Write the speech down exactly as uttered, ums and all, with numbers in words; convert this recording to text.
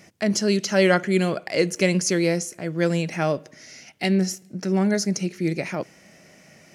until you tell your doctor, you know, it's getting serious. I really need help. And this, the longer it's going to take for you to get help.